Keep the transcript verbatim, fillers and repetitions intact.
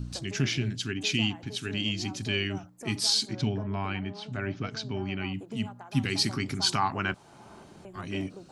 It's nutrition. It's really cheap. It's really easy to do. It's it's all online. It's very flexible. You know, you you, you basically can start whenever. Right here.